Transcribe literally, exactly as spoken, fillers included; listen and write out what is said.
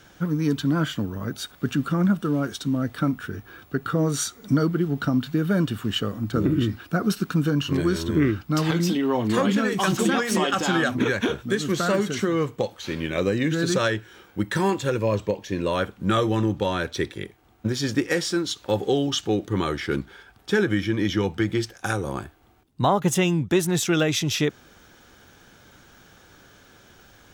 having the international rights, but you can't have the rights to my country because nobody will come to the event if we show it on television. Mm-hmm. That was the conventional yeah, wisdom. Mm-hmm. Now, totally you, wrong, right? Totally, completely, utterly up. Yeah. This was so true of boxing, you know. They used really? to say, we can't televise boxing live, no one will buy a ticket. This is the essence of all sport promotion. Television is your biggest ally. Marketing, business relationship,